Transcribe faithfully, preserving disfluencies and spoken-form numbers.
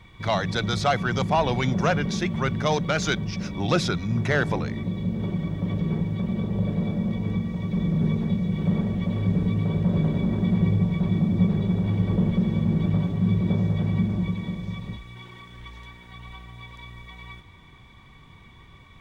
cards and decipher the following dreaded secret code message. Listen carefully.